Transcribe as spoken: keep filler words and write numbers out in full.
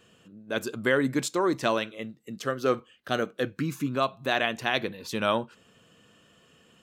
That's very good storytelling in, in terms of kind of beefing up that antagonist, you know?